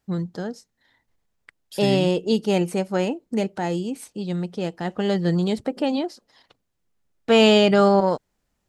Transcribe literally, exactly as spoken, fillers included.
juntos, Sí, eh, y que él se fue del país y yo me quedé acá con los dos niños pequeños, pero